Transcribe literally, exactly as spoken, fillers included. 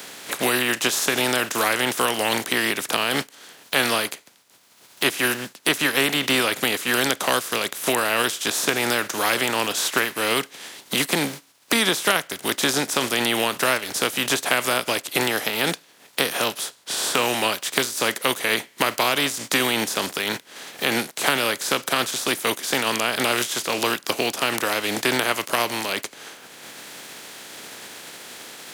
where you're just sitting there driving for a long period of time, and like if you're if you're A D D like me, if you're in the car for like four hours just sitting there driving on a straight road, you can be distracted, which isn't something you want driving. So if you just have that like in your hand, it helps so much, because it's like, okay, my body's doing something, and kind of like subconsciously focusing on that. And I was just alert the whole time driving, didn't have a problem like